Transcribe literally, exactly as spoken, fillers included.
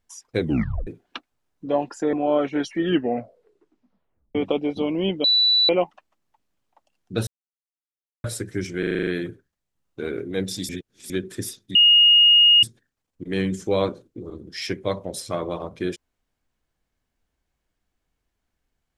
Très bien. Donc, c'est moi, je suis libre. Tu as des ennuis, ben, voilà. Ben, c'est que je vais, euh, même si je vais précipiter, mais une fois, euh, je sais pas quand on sera à Marrakech,